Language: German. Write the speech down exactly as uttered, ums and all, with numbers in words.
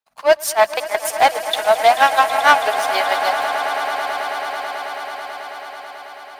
Kurzzeitig als Editor mehrerer Fernsehserien.